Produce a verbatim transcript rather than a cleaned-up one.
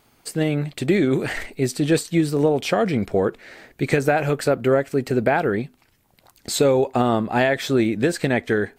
thing to do is to just use the little charging port, because that hooks up directly to the battery. So um, I actually, this connector